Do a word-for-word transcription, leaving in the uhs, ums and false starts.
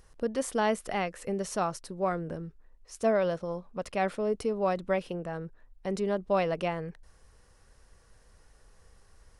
Put the sliced eggs in the sauce to warm them. Stir a little, but carefully to avoid breaking them, and do not boil again.